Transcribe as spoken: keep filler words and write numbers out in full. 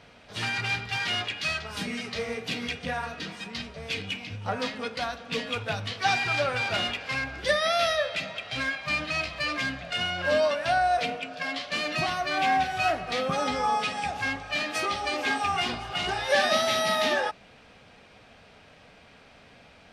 C A T cat. C A T. I look at that, look at that. You got to learn that. Yeah! Oh yeah! Party! Party! Two, four, yeah!